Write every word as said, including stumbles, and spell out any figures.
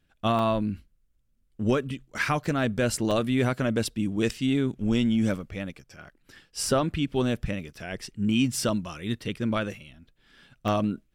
Um, what? Do, how can I best love you? How can I best be with you when you have a panic attack? Some people, when they have panic attacks, need somebody to take them by the hand. Um,